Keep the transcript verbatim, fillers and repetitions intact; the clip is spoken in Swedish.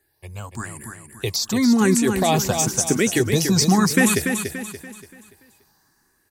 It streamlines your processes to make your business more efficient.